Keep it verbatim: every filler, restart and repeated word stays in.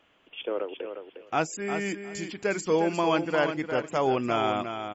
asi tichitarisao mawandiro ari kuita tsaona